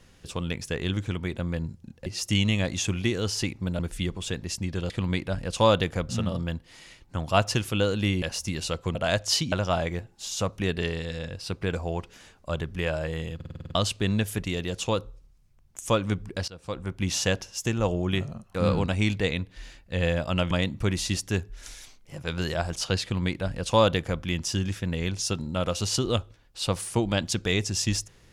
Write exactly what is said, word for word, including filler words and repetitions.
Jeg tror, den længste er elleve kilometer, men stigninger isoleret set, men med fire procent i snit eller kilometer. Jeg tror, at det kan sådan noget, men nogle ret tilforladelige stiger så kun. Når der er ti række, så bliver det, så bliver det hårdt, og det bliver øh, meget spændende, fordi at jeg tror, at folk vil, altså, folk vil blive sat stille og roligt ja. under hele dagen, øh, og når vi er ind på de sidste, ja, hvad ved jeg, halvtreds kilometer, jeg tror, at det kan blive en tidlig finale, så når der så sidder så få mand tilbage til sidst,